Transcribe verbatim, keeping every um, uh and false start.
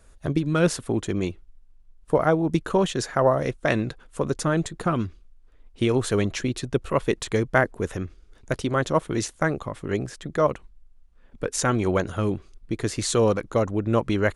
and be merciful to me, for I will be cautious how I offend for the time to come." He also entreated the prophet to go back with him, that he might offer his thank offerings to God. But Samuel went home, because he saw that God would not be reconciled